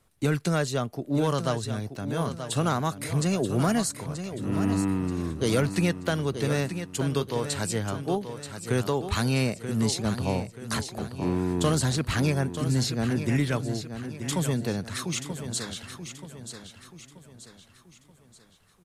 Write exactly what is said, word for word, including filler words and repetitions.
열등하지 않고 우월하다고 생각했다면 저는 아마 굉장히 오만했을 것 같아요. 음. 그러니까 열등했다는 것 때문에 좀 더 더 자제하고 그래도 방에 있는 시간 더 갖고 음. 저는 사실 방에 있는 시간을 늘리라고 청소년 때는 다 하고 싶었어요.